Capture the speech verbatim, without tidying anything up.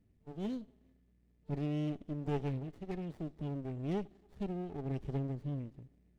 여기 우리 인도에 체결할 수 있다는 내용이 새로 이번에 개정된 상황이죠.